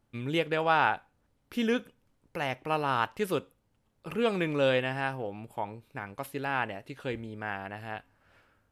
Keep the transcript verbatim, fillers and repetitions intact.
เรียกได้ว่าพิลึกแปลกประหลาดที่สุดเรื่องนึงเลยนะฮะผมของหนังก็อดซิลล่าเนี่ยที่เคยมีมานะฮะ